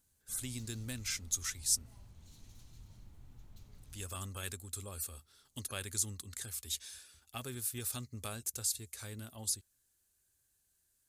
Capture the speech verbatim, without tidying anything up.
fliehenden Menschen zu schießen. Wir waren beide gute Läufer und beide gesund und kräftig, aber wir fanden bald, dass wir keine Aussicht